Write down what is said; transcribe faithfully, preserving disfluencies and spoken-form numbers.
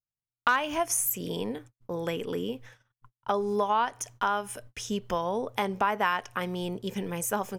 I have seen lately a lot of people, and by that I mean even myself